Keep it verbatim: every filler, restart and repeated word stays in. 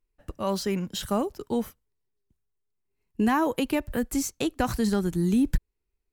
als in schoot? Of? Nou, ik, heb, het is, ik dacht dus dat het liep.